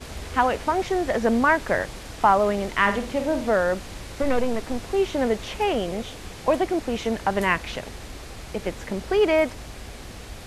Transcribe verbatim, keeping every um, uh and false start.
how it functions as a marker following an adjective or verb for noting the completion of a change or the completion of an action. If it's completed,